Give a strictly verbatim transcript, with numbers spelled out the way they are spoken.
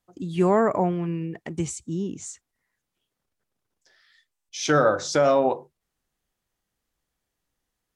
your own dis-ease? Sure. So